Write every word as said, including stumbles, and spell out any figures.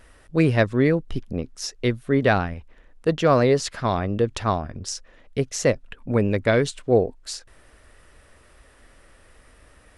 We have real picnics every day, the jolliest kind of times, except when the ghost walks.